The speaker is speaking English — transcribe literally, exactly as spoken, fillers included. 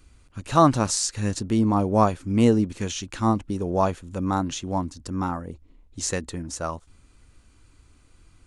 I can't ask her to be my wife merely because she can't be the wife of the man she wanted to marry, he said to himself.